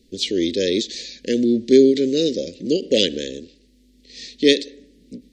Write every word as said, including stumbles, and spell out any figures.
in three days, and will build another, not by man. Yet